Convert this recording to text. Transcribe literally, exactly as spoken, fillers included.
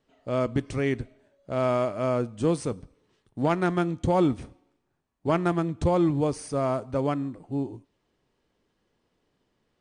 uh, betrayed uh, uh, Joseph. One among twelve. One among twelve was uh, the one who